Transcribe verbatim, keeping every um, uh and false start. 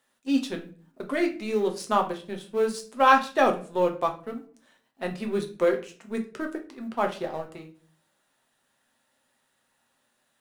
eaten, a great deal of snobbishness was thrashed out of Lord Buckram, and he was birched with perfect impartiality.